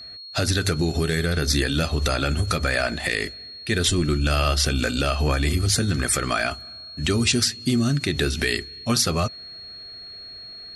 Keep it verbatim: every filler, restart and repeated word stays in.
हजरत अबू हुरैरा रज़ी अल्लाह ताला अन्हु का बयान है कि रसूलुल्लाह सल्लल्लाहु अलैहि वसल्लम ने फरमाया, जो शख्स ईमान के जज्बे और सवाब